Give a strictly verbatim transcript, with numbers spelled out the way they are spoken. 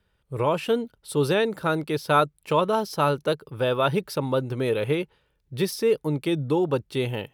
रोशन Suzanne Khan के साथ चौदह साल तक वैवाहिक संबंध में रहे, जिससे उनके दो बच्चे हैं।